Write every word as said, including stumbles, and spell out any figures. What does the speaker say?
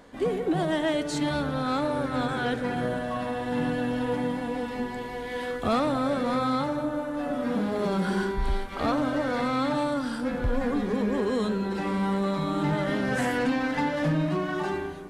Dime çare, ah, ah bulunmaz.